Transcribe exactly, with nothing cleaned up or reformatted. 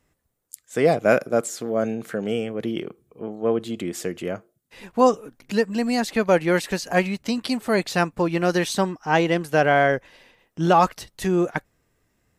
So yeah, that that's one for me. What do you? What would you do, Sergio? Well, let, let me ask you about yours, because are you thinking, for example, you know, there's some items that are locked to a